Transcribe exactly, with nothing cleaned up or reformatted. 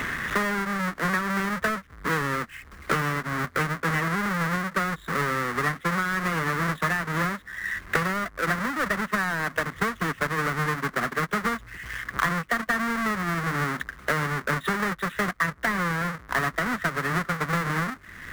son en aumento eh, eh, en, en algunos momentos eh, de la semana y en algunos horarios, pero el aumento de tarifa per se se disparó en el dos mil veinticuatro. Entonces, al estar también el, el, el sueldo del chofer atado a la tarifa por el viejo convenio,